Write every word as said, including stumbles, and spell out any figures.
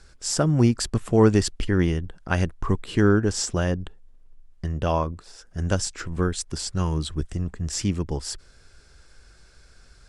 Some weeks before this period, I had procured a sled and dogs, and thus traversed the snows with inconceivable speed.